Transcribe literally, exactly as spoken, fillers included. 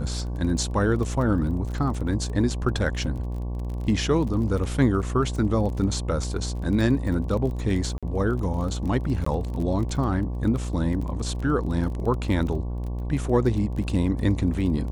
and inspire the firemen with confidence in its protection. He showed them that a finger first enveloped in asbestos and then in a double case of wire gauze might be held a long time in the flame of a spirit lamp or candle before the heat became inconvenient.